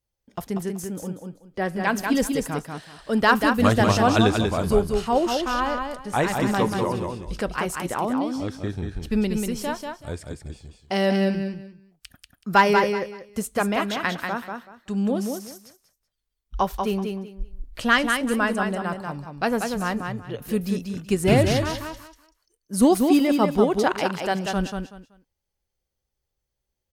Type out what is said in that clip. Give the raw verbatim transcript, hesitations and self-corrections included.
auf den Sitzen und, und, und da sind ganz, ganz viele Sticker. Sticker. Und dafür und bin ich dann schon alles so, so pauschal. Das Eis geht glaube ich auch nicht. Ich glaube, Eis geht auch nicht. Eis geht nicht. Ich bin mir nicht sicher. Eis geht nicht. Ähm, weil, weil das, da merkst du einfach, du musst auf den, den kleinsten gemeinsamen Nenner kommen. Weißt du, was ich meine? Für die, die Gesellschaft so viele Verbote eigentlich dann schon